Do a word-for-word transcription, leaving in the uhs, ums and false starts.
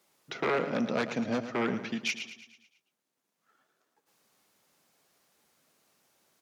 her and I can have her impeached.